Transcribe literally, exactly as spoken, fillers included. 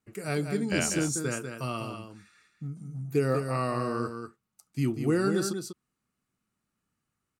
I'm getting the yeah. sense that um, there are the awareness